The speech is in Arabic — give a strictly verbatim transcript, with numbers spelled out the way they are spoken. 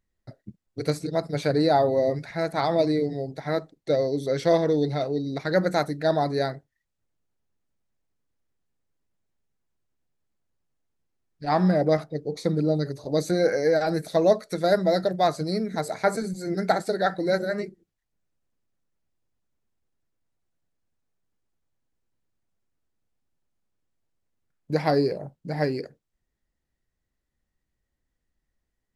وتسليمات مشاريع وامتحانات عملي وامتحانات شهر والح- والحاجات بتاعت الجامعة دي يعني. يا عم يا بختك، اقسم بالله انك اتخ- بس يعني اتخرجت فاهم بقالك اربع سنين، حاس- حاسس ان انت عايز ترجع كلية تاني. دي حقيقة، دي حقيقة.